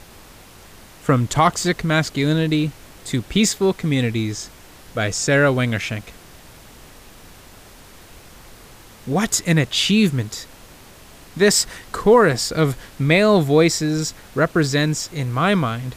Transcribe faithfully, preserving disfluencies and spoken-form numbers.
From Toxic Masculinity to Peaceful Communities by Sarah Wengerschenk. What an achievement! This chorus of male voices represents, in my mind,